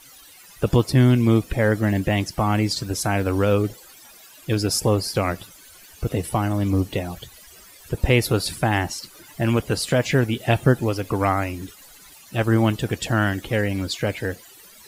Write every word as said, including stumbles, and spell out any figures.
The platoon moved Peregrine and Banks' bodies to the side of the road. It was a slow start, but they finally moved out. The pace was fast, and with the stretcher the effort was a grind. Everyone took a turn carrying the stretcher.